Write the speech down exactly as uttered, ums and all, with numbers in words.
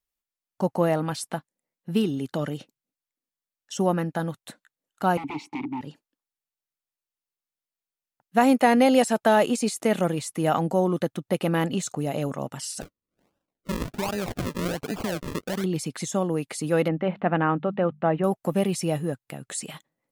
Kokoelmasta Villitori. Suomentanut Kai Westerberg. Vähintään neljäsataa ISIS-terroristia on koulutettu tekemään iskuja Euroopassa. Järjestöt ovat esäytetty erillisiksi soluiksi, joiden tehtävänä on toteuttaa joukko verisiä hyökkäyksiä.